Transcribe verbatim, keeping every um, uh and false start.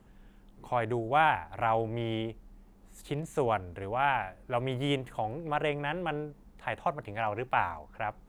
คอยดูว่าเรามีชิ้นส่วนหรือว่าเรามียีนของมะเร็งนั้นมันถ่ายทอดมาถึงเราหรือเปล่าครับ